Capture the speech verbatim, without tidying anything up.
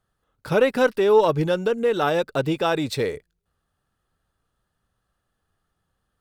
ખરેખર તેઓ અભિનંદનને લાયક અધિકારી છે.